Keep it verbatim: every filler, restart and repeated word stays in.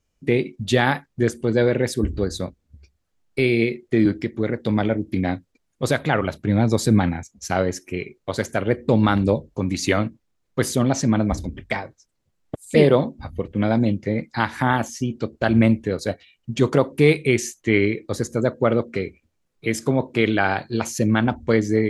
De ya después de haber resuelto eso, eh, te digo que pude retomar la rutina. O sea, claro, las primeras dos semanas, sabes que, o sea, estar retomando condición, pues son las semanas más complicadas. Sí, Pero afortunadamente, ajá, sí, totalmente. O sea, yo creo que, este, o sea, estás de acuerdo que es como que la, la semana, pues, de,